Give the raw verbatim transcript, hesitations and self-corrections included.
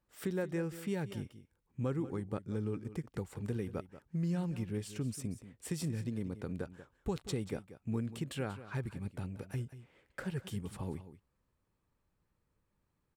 ꯐꯤꯂꯥꯗꯦꯜꯐꯤꯌꯥꯒꯤ ꯃꯔꯨꯑꯣꯏꯕ ꯂꯂꯣꯜ-ꯏꯇꯤꯛ ꯇꯧꯐꯝꯗ ꯂꯩꯕ ꯃꯤꯌꯥꯝꯒꯤ ꯔꯦꯁꯠꯔꯨꯝꯁꯤꯡ ꯁꯤꯖꯤꯟꯅꯔꯤꯉꯩ ꯃꯇꯝꯗ ꯄꯣꯠ-ꯆꯩꯒ ꯃꯨꯟꯈꯤꯗ꯭ꯔꯥ ꯍꯥꯏꯕꯒꯤ ꯃꯇꯥꯡꯗ ꯑꯩ ꯈꯔ ꯀꯤꯕ ꯐꯥꯎꯏ ꯫